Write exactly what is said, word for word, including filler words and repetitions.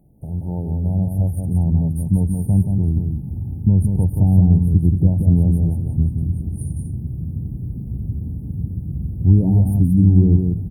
and will manifest in our most, most sensually, most profoundly to the death and resurrection of Jesus. We ask that you would